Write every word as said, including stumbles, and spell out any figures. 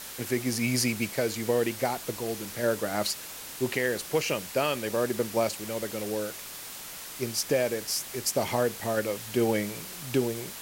Config is easy because you've already got the golden paragraphs. Who cares? Push them. Done. They've already been blessed. We know they're going to work. Instead, it's it's the hard part of doing doing